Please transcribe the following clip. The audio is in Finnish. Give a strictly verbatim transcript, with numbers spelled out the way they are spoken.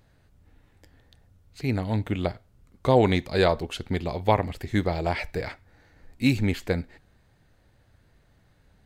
Siinä on kyllä kauniit ajatukset, millä on varmasti hyvä lähteä ihmisten